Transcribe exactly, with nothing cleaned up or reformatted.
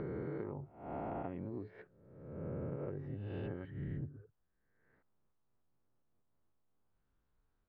Ay, me gusta.